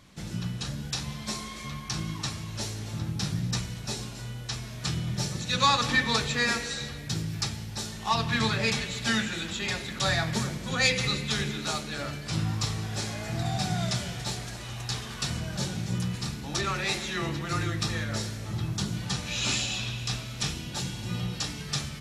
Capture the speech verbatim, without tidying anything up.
Let's give all the people a chance, all the people that hate the Stooges a chance to clap. Who, who hates the Stooges out there? Well, we don't hate you, we don't even care.